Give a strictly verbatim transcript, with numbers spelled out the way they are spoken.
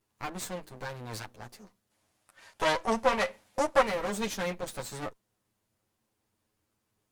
aby som tú daň nezaplatil. To je úplne, úplne rozličná impostácia.